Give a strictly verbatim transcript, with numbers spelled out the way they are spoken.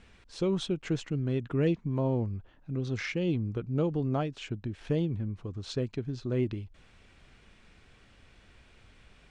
So Sir Tristram made great moan, and was ashamed that noble knights should defame him for the sake of his lady.